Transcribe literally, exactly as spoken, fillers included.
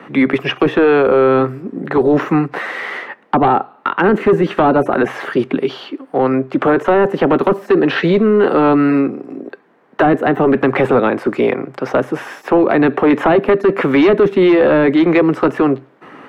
die üblichen Sprüche äh, gerufen. Aber an und für sich war das alles friedlich. Und die Polizei hat sich aber trotzdem entschieden, ähm, da jetzt einfach mit einem Kessel reinzugehen. Das heißt, es zog eine Polizeikette quer durch die äh, Gegendemonstration